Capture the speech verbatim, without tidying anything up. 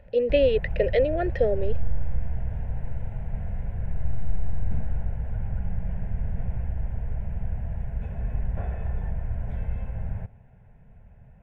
Indeed, can anyone tell me?